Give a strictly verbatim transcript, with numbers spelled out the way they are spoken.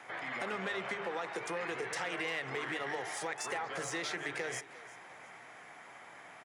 I know many people like to throw to the tight end, maybe in a little flexed out position because